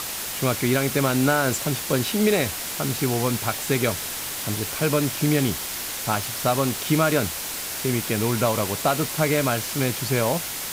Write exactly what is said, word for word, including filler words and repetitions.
중학교 일 학년 때 만난 삼십 번 신민혜, 삼십오 번 박세경, 삼십팔 번 김현희, 사십사 번 김아련 재밌게 놀다 오라고 따뜻하게 말씀해 주세요.